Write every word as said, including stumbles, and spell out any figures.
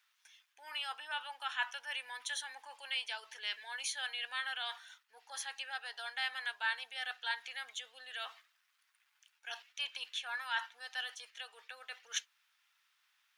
ପୁଣି ଅଭିଭାବକଙ୍କ ହାତ ଧରି ମଞ୍ଚ ସମ୍ମୁଖକୁ ନେଇ ଯାଉଥିଲେ। ମଣିଷ ନିର୍ମାଣର ମୁକସାକ୍ଷୀ ଭାବେ ଦଣ୍ଡାୟମାନ ବାଣୀବିହାର ପ୍ଲାଟିନମ୍ ଜୁବୁଲିର ପ୍ରତିଟି କ୍ଷଣ ଆତ୍ମୀୟତାର ଚିତ୍ର ଗୋଟେ ଗୋଟେ ପୃଷ୍ଠ